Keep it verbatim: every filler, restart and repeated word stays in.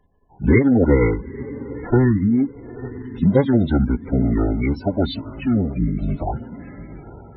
내년에 퇴임 김대중 전 대통령의 속옷 십주년기입니다.